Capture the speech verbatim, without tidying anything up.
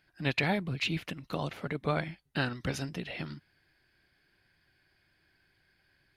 And the tribal chieftain called for the boy and presented him.